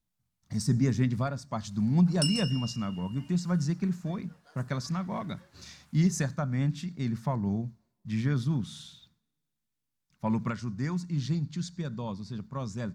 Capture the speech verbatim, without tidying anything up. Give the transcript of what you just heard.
recebia gente de várias partes do mundo, e ali havia uma sinagoga. E o texto vai dizer que ele foi para aquela sinagoga. E certamente ele falou de Jesus. Falou para judeus e gentios piedosos, ou seja, prosélitos,